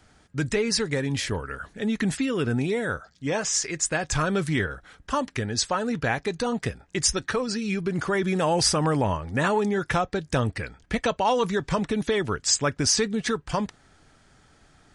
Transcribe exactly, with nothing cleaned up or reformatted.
The days are getting shorter, and you can feel it in the air. Yes, it's that time of year. Pumpkin is finally back at Dunkin'. It's the cozy you've been craving all summer long, now in your cup at Dunkin'. Pick up all of your pumpkin favorites, like the signature pumpkin